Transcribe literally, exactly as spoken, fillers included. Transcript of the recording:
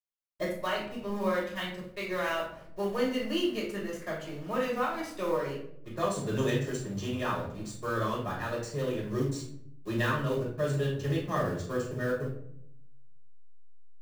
as Black people who are trying to figure out, well, when did we get to this country? What is our story? Because of the new interest in genealogy spurred on by Alex Haley and Roots, we now know that President Jimmy Carter's first American